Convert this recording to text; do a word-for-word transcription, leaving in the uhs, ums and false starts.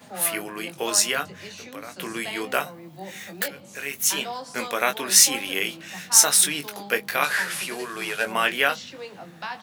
fiului Ozia, împăratul lui Iuda, că Rețin, împăratul Siriei, s-a suit cu Pecah, fiul lui Remalia,